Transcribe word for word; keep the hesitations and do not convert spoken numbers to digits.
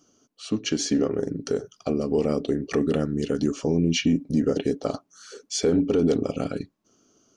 Successivamente ha lavorato in programmi radiofonici di varietà, sempre della Rai.